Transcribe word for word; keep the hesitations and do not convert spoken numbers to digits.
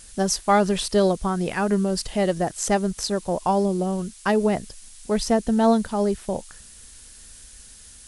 Thus farther still upon the outermost head of that seventh circle all alone, I went, where sat the melancholy folk.